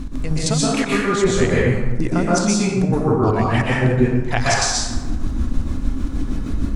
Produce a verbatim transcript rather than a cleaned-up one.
In some curious way, the unseen borderline had been passed.